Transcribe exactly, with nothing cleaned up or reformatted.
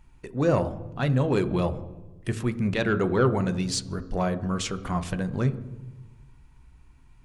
"It will. I know it will, if we can get her to wear one of these," replied Mercer confidently.